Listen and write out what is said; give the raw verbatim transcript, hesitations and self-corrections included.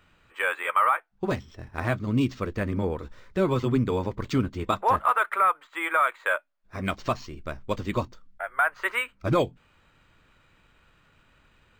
Jersey, am I right? Well, I have no need for it anymore. There was a window of opportunity, but... What uh, other clubs do you like, sir? I'm not fussy, but what have you got? Uh, Man City? Uh, no.